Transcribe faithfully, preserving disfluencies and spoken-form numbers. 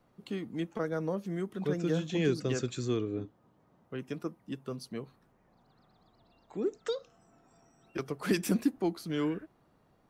Que me pagar nove mil pra entrar em guerra. Quanto de dinheiro tá no seu tesouro, velho? oitenta e tantos mil. Quanto? Eu tô com oitenta e poucos mil.